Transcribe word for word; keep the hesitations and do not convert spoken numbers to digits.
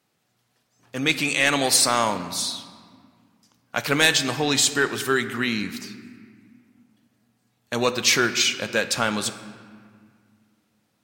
and making animal sounds. I can imagine the Holy Spirit was very grieved at what the church at that time was